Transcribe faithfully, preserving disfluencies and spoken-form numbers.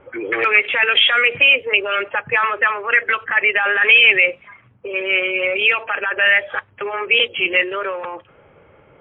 che c'è lo sciame sismico, non sappiamo, siamo pure bloccati dalla neve. E io ho parlato adesso con un vigile e loro